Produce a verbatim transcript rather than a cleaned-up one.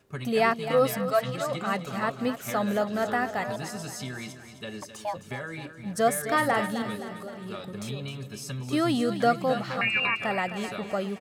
क्लियाक्रोस गहिरो आध्यात्मिक संलग्नताका जसका लागि त्यो युद्धको भावका लागि उपयुक्त